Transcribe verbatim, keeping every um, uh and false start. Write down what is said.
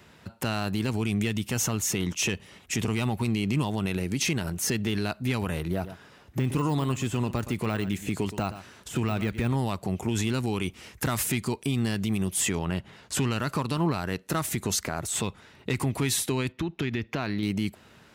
di lavori in via di Casalselce. Ci troviamo quindi di nuovo nelle vicinanze della via Aurelia. Dentro Roma non ci sono particolari difficoltà. Sulla via Pianoa, conclusi i lavori, traffico in diminuzione. Sul raccordo anulare, traffico scarso. E con questo è tutto. I dettagli di